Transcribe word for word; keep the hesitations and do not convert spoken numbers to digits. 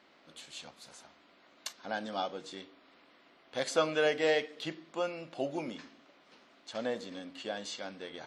주시옵소서. 하나님 아버지, 백성들에게 기쁜 복음이 전해지는 귀한 시간 되게